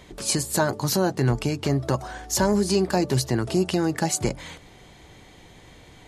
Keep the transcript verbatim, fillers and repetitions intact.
出産・子育ての経験と産婦人科医としての経験を生かして